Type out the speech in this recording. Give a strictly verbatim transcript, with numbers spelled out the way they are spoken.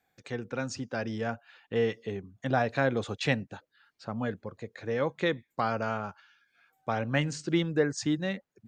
que él transitaría eh, eh, en la década de los ochenta, Samuel, porque creo que para, para el mainstream del cine